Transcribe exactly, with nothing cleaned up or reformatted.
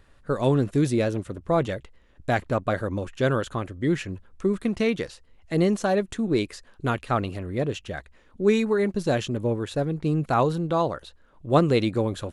Her own enthusiasm for the project, backed up by her most generous contribution, proved contagious, and inside of two weeks, not counting Henrietta's check, we were in possession of over seventeen thousand dollars, one lady going so